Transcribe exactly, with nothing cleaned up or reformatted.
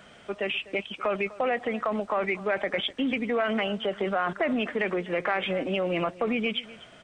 też jakichkolwiek poleceń komukolwiek, była to jakaś indywidualna inicjatywa. Pewnie któregoś z lekarzy, nie umiem odpowiedzieć.